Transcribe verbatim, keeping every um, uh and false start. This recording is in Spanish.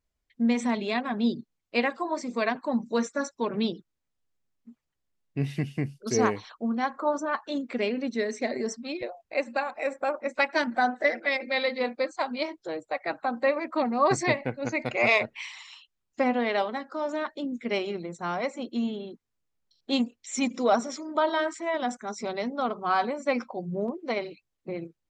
me salían a mí. Era como si fueran compuestas por mí. O sea, Sí, una cosa increíble. Y yo decía, Dios mío, esta, esta, esta cantante me, me leyó el pensamiento, esta cantante me conoce, no sé qué. Pero era una cosa increíble, ¿sabes? Y, y, y si tú haces un balance de las canciones normales, del común, del, del